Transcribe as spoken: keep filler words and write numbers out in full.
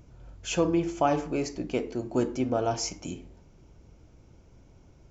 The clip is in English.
Show Me five ways to get to Guatemala City